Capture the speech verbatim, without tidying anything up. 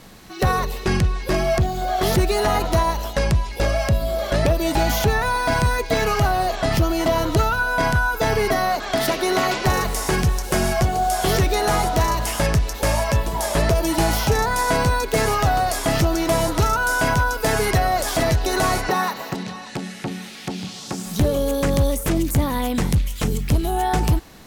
That, shake it like that. Baby, just shake it away. Show me that love every day. Shake it like that. Shake it like that. Baby, just shake it away. Show me that love every day. Shake it like that. Just in time, you came around.